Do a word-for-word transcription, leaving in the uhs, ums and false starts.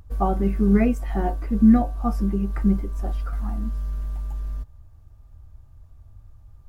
The father who raised her could not possibly have committed such crimes.